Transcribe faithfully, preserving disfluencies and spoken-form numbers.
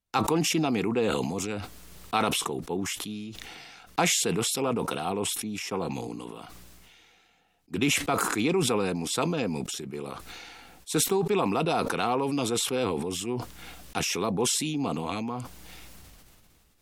a končinami Rudého moře, arabskou pouští, až se dostala do království Šalamounova. Když pak k Jeruzalému samému přibyla, sestoupila mladá královna ze svého vozu a šla bosýma nohama